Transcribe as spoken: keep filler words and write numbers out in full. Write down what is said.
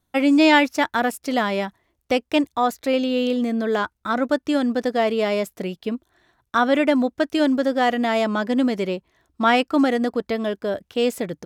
കഴിഞ്ഞയാഴ്ച അറസ്റ്റിലായ തെക്കൻ ഓസ്ട്രേലിയയിൽ നിന്നുള്ള അറുപത്തിഒൻപതുകാരിയായ സ്ത്രീക്കും അവരുടെ മുപ്പത്തിഒൻപതുകാരനായ മകനുമെതിരെ മയക്കുമരുന്ന് കുറ്റങ്ങൾക്ക് കേസെടുത്തു.